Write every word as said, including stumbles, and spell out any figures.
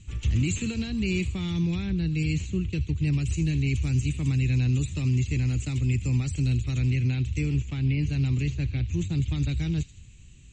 Nisy olana ny fahamoahana ny solika tokony hamatsiana ny mpanjifa manerana ny nosy tao amin'ny fiainana tsambony Tomasina ny faran'ny herinandro teo ny fanenjana amin'ny resaka trosa ny fanjakana